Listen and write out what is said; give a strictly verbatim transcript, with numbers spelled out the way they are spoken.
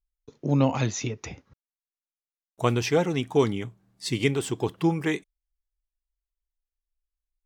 uno al siete. Cuando llegaron a Iconio, siguiendo su costumbre,